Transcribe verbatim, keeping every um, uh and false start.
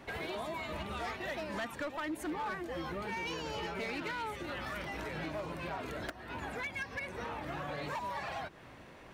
Let's go find some more. There you go. Right now, Chris.